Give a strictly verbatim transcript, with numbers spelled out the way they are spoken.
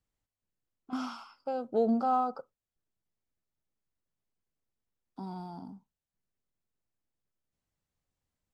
아, 그 뭔가, 그- 어,